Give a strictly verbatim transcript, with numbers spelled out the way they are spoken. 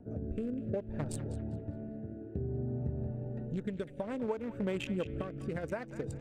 a PIN or password. You can define what information your proxy has access to.